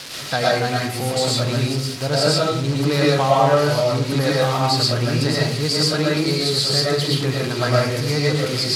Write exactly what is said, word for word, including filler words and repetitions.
Type ninety four submarine दरअसल nuclear power और nuclear arm submarine हैं। ये सबमरीन एक सौ सैंतीस मीटर की लंबाई होती है, जबकि